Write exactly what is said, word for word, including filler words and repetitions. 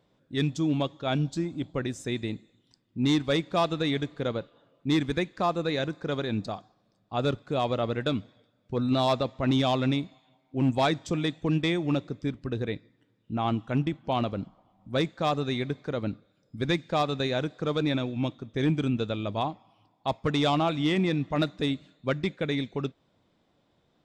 என்று உமக்கு அன்று இப்படி செய்தேன். நீர் வைக்காததை எடுக்கிறவர், நீர் விதைக்காததை அறுக்கிறவர் என்றார். அதற்கு அவர் அவரிடம், பொல்லாத பணியாளனே, உன் வாய் சொல்லிக் கொண்டே உனக்கு தீர்ப்பிடுகிறேன். நான் கண்டிப்பானவன், வைக்காததை எடுக்கிறவன், விதைக்காததை அறுக்கிறவன் என உமக்கு தெரிந்திருந்ததல்லவா? அப்படியானால் ஏன் என் பணத்தை வட்டிக்கடையில் கொடு